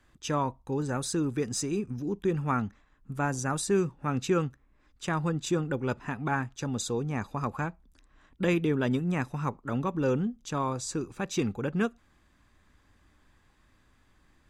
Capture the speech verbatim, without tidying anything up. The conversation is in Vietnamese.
cho cố giáo sư viện sĩ Vũ Tuyên Hoàng và giáo sư Hoàng Trương, trao huân chương độc lập hạng ba cho một số nhà khoa học khác. Đây đều là những nhà khoa học đóng góp lớn cho sự phát triển của đất nước.